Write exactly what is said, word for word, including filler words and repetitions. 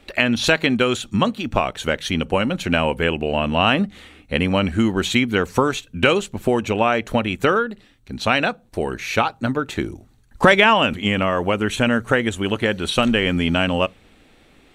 And second-dose monkeypox vaccine appointments are now available online. Anyone who received their first dose before July twenty-third can sign up for shot number two. Craig Allen in our Weather Center. Craig, as we look ahead to Sunday in the nine eleven